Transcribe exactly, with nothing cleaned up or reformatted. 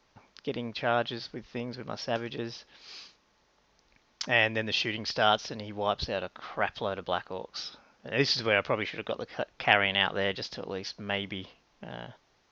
getting charges with things with my savages. And then the shooting starts and he wipes out a crap load of Black Orcs. And this is where I probably should have got the Carrion out there just to at least maybe uh,